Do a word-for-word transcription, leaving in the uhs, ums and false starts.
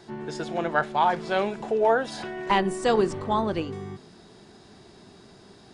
This is one of our five zone cores. And so is quality.